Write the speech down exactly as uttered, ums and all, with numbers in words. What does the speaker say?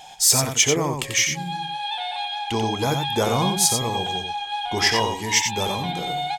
سر چرا کشی؟ دولت در آن سرا و گشایش در آن در.